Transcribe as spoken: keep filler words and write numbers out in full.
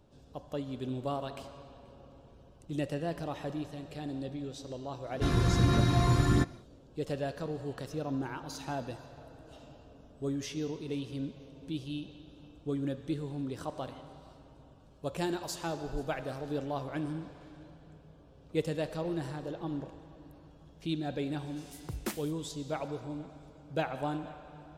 الطيب المبارك لنتذاكر حديثا كان النبي صلى الله عليه وسلم يتذاكره كثيرا مع أصحابه ويشير إليهم به وينبههم لخطره. وكان أصحابه بعده رضي الله عنهم يتذاكرون هذا الأمر فيما بينهم، ويوصي بعضهم بعضا